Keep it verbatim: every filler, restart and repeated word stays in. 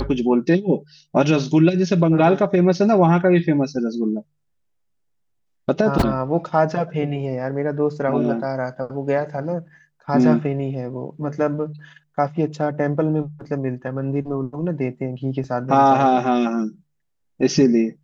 कुछ बोलते हैं वो। और रसगुल्ला जैसे बंगाल का फेमस है ना, वहां का भी फेमस है रसगुल्ला। पता है तुम्हें? हाँ वो खाजा फेनी है यार, मेरा दोस्त राहुल हाँ बता रहा था, वो गया था ना। खाजा हम्म। फेनी है वो, मतलब काफी अच्छा टेम्पल में मतलब मिलता है, मंदिर में वो लोग ना देते हैं घी के साथ हाँ बनता है हाँ वो। हाँ हाँ, इसीलिए